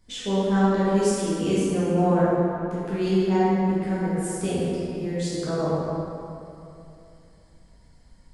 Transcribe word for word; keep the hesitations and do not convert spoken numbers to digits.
Ashwell found that history is no more, the breed having become extinct years ago.